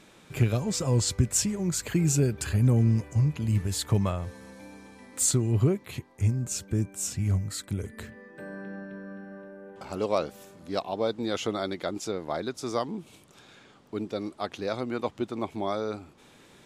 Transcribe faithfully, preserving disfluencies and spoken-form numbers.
Raus aus Beziehungskrise, Trennung und Liebeskummer. Zurück ins Beziehungsglück. Hallo Ralf, wir arbeiten ja schon eine ganze Weile zusammen. Und dann erkläre mir doch bitte nochmal,